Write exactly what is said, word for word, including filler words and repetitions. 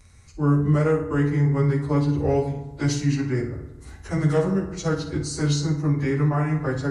were meta-breaking when they collected all this user data. Can the government protect its citizens from data mining by